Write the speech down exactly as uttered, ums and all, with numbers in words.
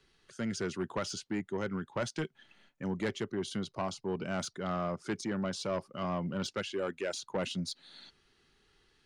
thing that says request to speak, go ahead and request it, and we'll get you up here as soon as possible to ask uh, Fitzy or myself, um, and especially our guests, questions.